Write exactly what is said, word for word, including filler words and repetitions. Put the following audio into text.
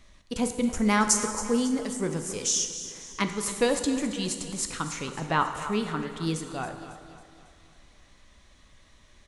It has been pronounced the Queen of Riverfish and was first introduced to this country about three hundred years ago.